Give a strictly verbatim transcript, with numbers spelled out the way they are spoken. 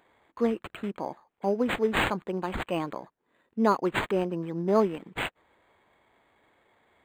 Great people always lose something by scandal, notwithstanding your millions.